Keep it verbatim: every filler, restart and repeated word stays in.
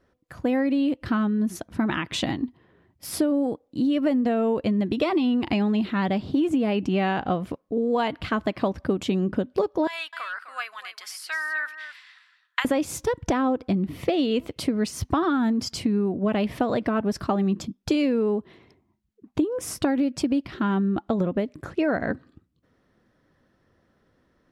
Clarity comes from action. So even though in the beginning I only had a hazy idea of what Catholic health coaching could look like or who I wanted to serve, as I stepped out in faith to respond to what I felt like God was calling me to do, things started to become a little bit clearer.